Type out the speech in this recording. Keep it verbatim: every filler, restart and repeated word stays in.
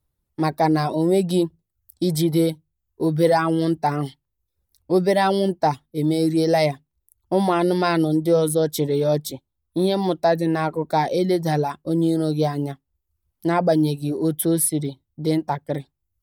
maka na o nweghị ijide obere anwụnta ahụ. Obere anwụnta emeriela ya. Ụmụ anụmanụ ndị ọzọ chịrị ya ọchị. Ihe mmụta dị n'akụkọ a: eledala onye iro gị anya, n'agbanyeghị otu o siri dị ntakịrị.